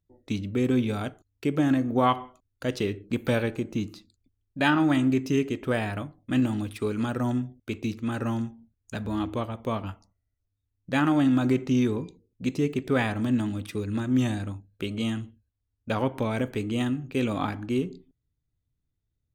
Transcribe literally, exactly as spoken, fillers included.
tic bedo yot ki bene gwok ka ce gipeke ki tic. Dano weng gitye ki twero me nongo cul marom pi tic marom labongo apokapoka. Dano weng ma gitiyo gitye ki twero me nongo cul ma myero pi gin dok opore pi gin ki luotgi.